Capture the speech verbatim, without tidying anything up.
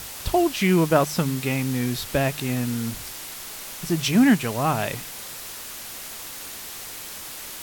told you about some game news back in, was it June or July?